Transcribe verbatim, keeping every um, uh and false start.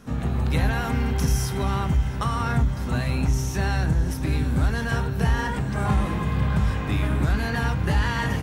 Get them to swap our places. Be running up that road. Be running up that